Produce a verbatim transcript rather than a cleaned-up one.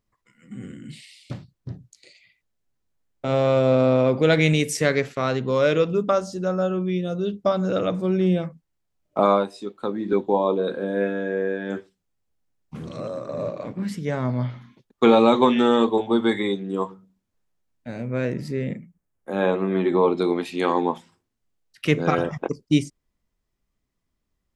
Uh, quella che inizia che fa tipo ero a due passi dalla rovina, due spanne dalla follia. Ah, sì, ho capito quale. È Uh, come si chiama? quella là con, con Voi Pechegno. Eh, vai, sì. Eh, non mi ricordo come si chiama. Che Eh, parte fortissimo.